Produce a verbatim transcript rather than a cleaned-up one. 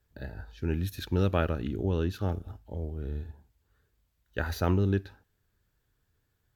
er journalistisk medarbejder i Ordet Israel, og øh, jeg har samlet lidt